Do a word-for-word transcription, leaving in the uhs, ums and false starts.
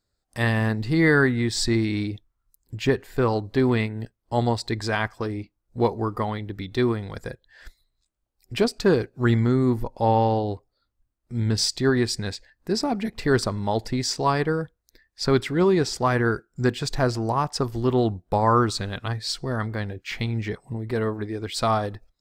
And here you see JITFill doing almost exactly what we're going to be doing with it. Just to remove all mysteriousness, this object here is a multi-slider. So it's really a slider that just has lots of little bars in it. And I swear I'm going to change it when we get over to the other side.